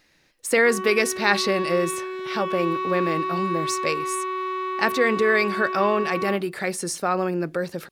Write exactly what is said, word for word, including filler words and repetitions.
Sarah's biggest passion is helping women own their space. After enduring her own identity crisis following the birth of